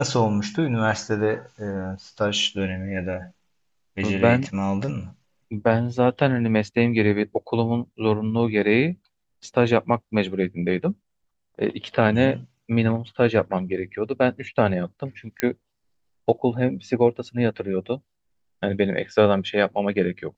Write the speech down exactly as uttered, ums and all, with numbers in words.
Nasıl olmuştu? Üniversitede e, staj dönemi ya da beceri Ben eğitimi aldın mı? ben zaten hani mesleğim gereği, okulumun zorunluluğu gereği staj yapmak mecburiyetindeydim. E, iki Hı tane hı. minimum staj yapmam gerekiyordu. Ben üç tane yaptım çünkü okul hem sigortasını yatırıyordu. Yani benim ekstradan bir şey yapmama gerek yok.